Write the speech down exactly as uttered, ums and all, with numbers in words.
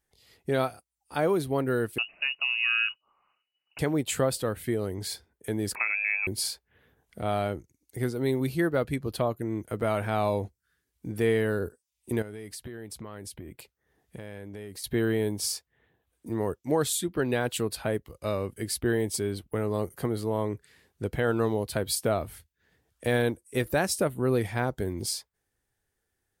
You know, I always wonder if, can we trust our feelings in these moments? Uh, because, I mean, we hear about people talking about how they're, you know, they experience mind speak and they experience more, more supernatural type of experiences when along comes along the paranormal type stuff. And if that stuff really happens,